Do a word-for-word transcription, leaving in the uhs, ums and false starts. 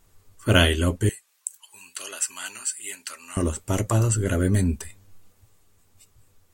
Fray Lope juntó las manos y entornó los párpados gravemente.